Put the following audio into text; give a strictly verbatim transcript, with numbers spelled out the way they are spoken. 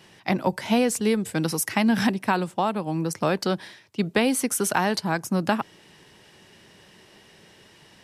ein okayes Leben führen. Das ist keine radikale Forderung, dass Leute die Basics des Alltags nur da